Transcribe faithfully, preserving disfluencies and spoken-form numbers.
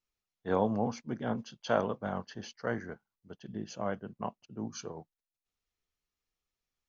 He almost began to tell about his treasure, but he decided not to do so.